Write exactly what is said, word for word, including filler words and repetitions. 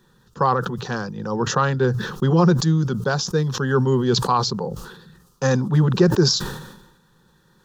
product we can. You know, we're trying to, we want to do the best thing for your movie as possible. And we would get this